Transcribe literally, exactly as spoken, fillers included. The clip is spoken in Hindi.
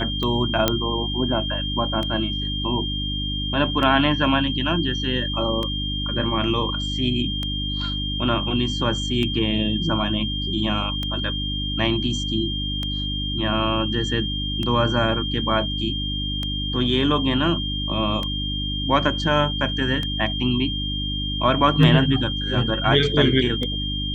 तो डाल दो, हो जाता है बहुत आसानी से। तो मतलब पुराने ज़माने के ना, जैसे अ, अगर मान लो अस्सी उना उन्नीस सौ अस्सी के ज़माने की, या मतलब नाइन्टीज़ की, या जैसे दो हज़ार के बाद की, तो ये लोग है ना अ, बहुत अच्छा करते थे एक्टिंग भी, और बहुत मेहनत भी करते थे। अगर बिल्कुल आजकल के बिल्कुल